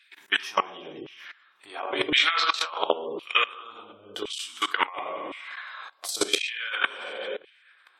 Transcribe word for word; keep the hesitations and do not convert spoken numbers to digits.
vyčleněný. Já bych možná začal dosud Kemanu, což je